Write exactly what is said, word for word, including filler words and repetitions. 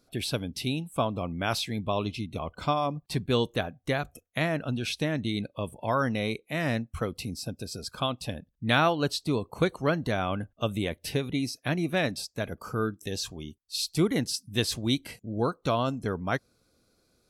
Chapter seventeen, found on mastering biology dot com, to build that depth and understanding of R N A and protein synthesis content. Now let's do a quick rundown of the activities and events that occurred this week. Students this week worked on their micro